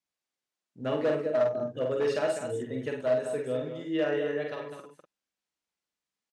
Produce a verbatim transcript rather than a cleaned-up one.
Não quero entrar, então eu vou deixar assim, ele tem que entrar nessa gangue e aí ele acaba